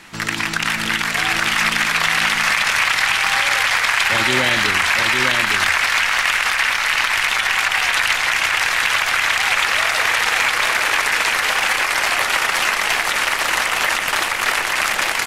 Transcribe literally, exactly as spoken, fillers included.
Thank you, Andy. Thank you, Andy.